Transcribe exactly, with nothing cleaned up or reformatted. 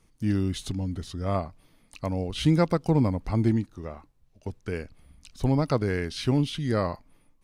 いう質問ですが、あの新型コロナのパンデミックが起こって、その中で資本主義が